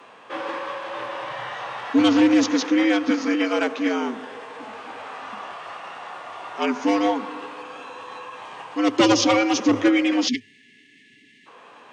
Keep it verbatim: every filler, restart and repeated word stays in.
Unas líneas que escribí antes de llegar aquí a, al foro. Bueno, todos sabemos por qué vinimos aquí.